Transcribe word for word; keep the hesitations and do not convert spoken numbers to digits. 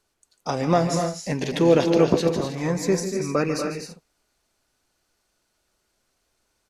Además, entretuvo a las tropas estadounidenses en varias áreas.